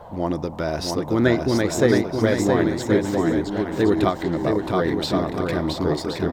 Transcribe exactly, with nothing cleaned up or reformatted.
one of the best. One like the when best. they when they say red wine is good wine, they were talking about they were talking about the chemicals.